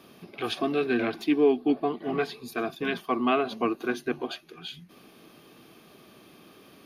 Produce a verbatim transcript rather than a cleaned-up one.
Los fondos del archivo ocupan unas instalaciones formadas por tres depósitos.